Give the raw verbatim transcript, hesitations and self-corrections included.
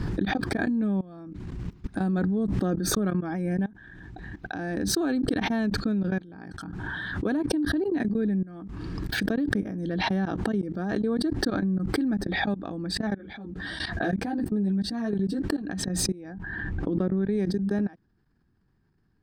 الحب كأنه مربوط بصورة معينة، صور يمكن أحيانا تكون غير لائقة، ولكن خليني أقول إنه في طريقي يعني للحياة الطيبة اللي وجدته إنه كلمة الحب أو مشاعر الحب كانت من المشاعر اللي جدا أساسية وضرورية جدا